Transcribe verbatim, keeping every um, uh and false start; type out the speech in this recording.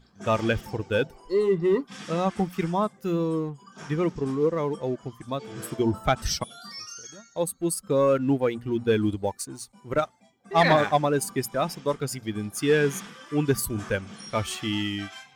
dar Left four Dead, uh-huh. a confirmat, uh, developerul lor au, au confirmat în studioul Fat Shark, au spus că nu va include loot boxes. Vrea, am, am ales chestia asta doar ca să evidențiez unde suntem ca și